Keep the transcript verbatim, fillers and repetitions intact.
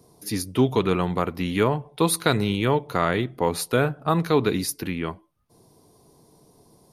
Estis duko de Lombardio, Toskanio kaj, poste, ankaŭ de Istrio.